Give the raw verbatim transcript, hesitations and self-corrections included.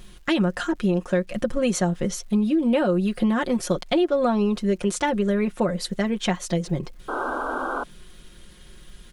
I am a copying clerk at the police office, and you know you cannot insult any belonging to the constabulary force without a chastisement.